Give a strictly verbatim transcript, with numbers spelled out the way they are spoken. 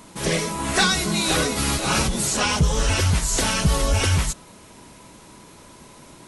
Tiny. Abusadora, abusadora.